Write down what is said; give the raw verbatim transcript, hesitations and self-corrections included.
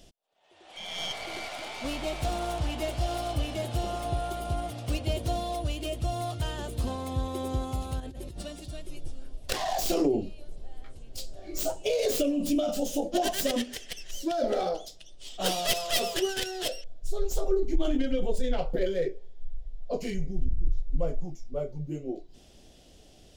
We dey go, we dey go, we dey go, we dey go, we dey go AFCON twenty twenty-two. Salo, ça est, un ultimat pour support ça. Frère, ah, frère, ça nous ça va le comment il veut passer une appel. Okay, you good, you good, my good, my good demo.